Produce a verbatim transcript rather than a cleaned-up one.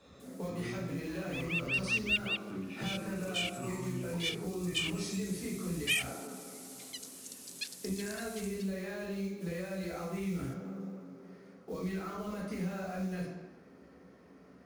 وبحبل الله معتصما، هكذا يجب أن يكون المسلم في كل حال. إن هذه الليالي ليالي عظيمة، ومن عظمتها أن